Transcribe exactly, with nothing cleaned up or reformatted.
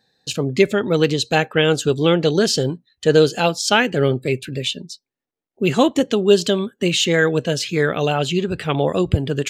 from different religious backgrounds who have learned to listen to those outside their own faith traditions. We hope that the wisdom they share with us here allows you to become more open to the